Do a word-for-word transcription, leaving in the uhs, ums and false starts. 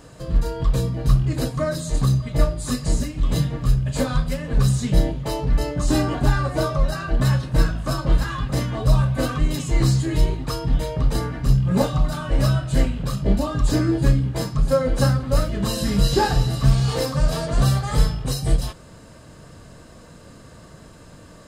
If at first you don't succeed, try again and see. Soon the power from a line, magic time from behind. People walk on easy street. Hold on to your dream. One, two, three. The third time lucky will be. Yeah!